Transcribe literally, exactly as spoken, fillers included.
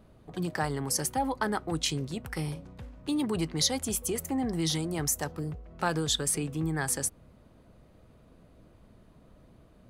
Уникальному составу она очень гибкая и не будет мешать естественным движениям стопы. Подошва соединена со